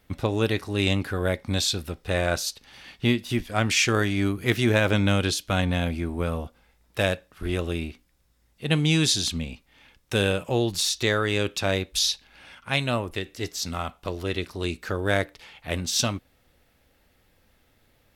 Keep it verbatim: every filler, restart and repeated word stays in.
politically incorrectness of the past. You, you, I'm sure you, if you haven't noticed by now, you will. That really, it amuses me. The old stereotypes. I know that it's not politically correct, and some